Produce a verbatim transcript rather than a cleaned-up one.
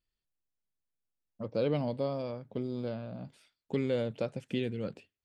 تقريبا هو ده كل كل بتاع تفكيري دلوقتي.